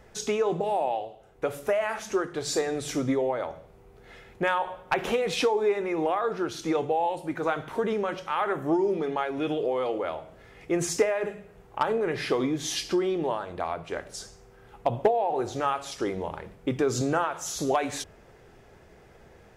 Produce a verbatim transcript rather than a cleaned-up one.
steel ball, the faster it descends through the oil. Now, I can't show you any larger steel balls because I'm pretty much out of room in my little oil well. Instead, I'm going to show you streamlined objects. A ball is not streamlined. It does not slice.